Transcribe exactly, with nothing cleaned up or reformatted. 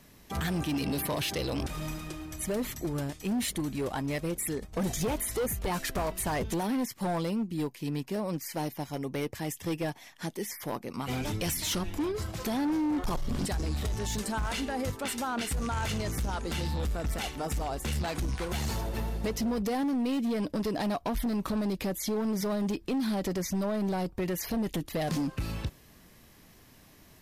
Angenehme Vorstellung. zwölf Uhr im Studio Anja Wetzel. Und jetzt ist Bergsportzeit. Linus Pauling, Biochemiker und zweifacher Nobelpreisträger, hat es vorgemacht. Erst shoppen, dann poppen. An den kritischen Tagen, da hilft was Warmes im Magen. Jetzt habe ich mich wohl verzerrt. Was soll's, es war gut gerappt. Mit modernen Medien und in einer offenen Kommunikation sollen die Inhalte des neuen Leitbildes vermittelt werden.